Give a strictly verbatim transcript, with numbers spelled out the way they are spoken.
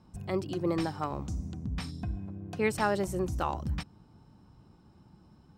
and even in the home. Here's how it is installed.